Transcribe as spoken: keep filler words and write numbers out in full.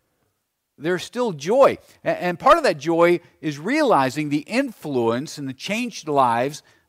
There's still joy. And part of that joy is realizing the influence and the changed lives